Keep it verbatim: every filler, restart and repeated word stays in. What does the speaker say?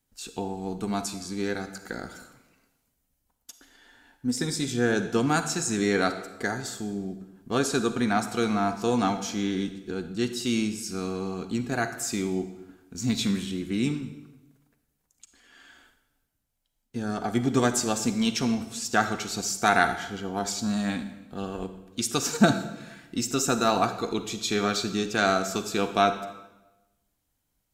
o domácich zvieratkách. Myslím si, že domáce zvieratka sú veľmi dobrý nástroj na to naučiť deti z interakciu s niečím živým a vybudovať si vlastne k niečomu vzťah, o čo sa staráš. Že vlastne uh, isto, sa, isto sa dá ľahko určiť, či je vaše dieťa sociopat